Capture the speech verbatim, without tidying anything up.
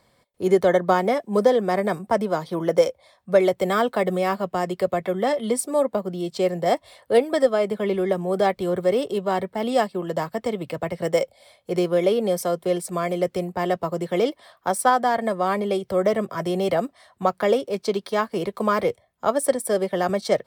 இது தொடர்பான முதல் மரணம் பதிவாகியுள்ளது. வெள்ளத்தினால் கடுமையாக பாதிக்கப்பட்டுள்ள லிஸ்மோர் பகுதியைச் சேர்ந்த எண்பது வயதுகளில் உள்ள மூதாட்டி ஒருவரே இவ்வாறு பலியாகியுள்ளதாக தெரிவிக்கப்படுகிறது. இதேவேளை நியூ சவுத் வேல்ஸ் மாநிலத்தின் பல பகுதிகளில் அசாதாரண வானிலை தொடரும் அதே நேரம் மக்களை எச்சரிக்கையாக இருக்குமாறு அவசர சேவைகள் அமைச்சர்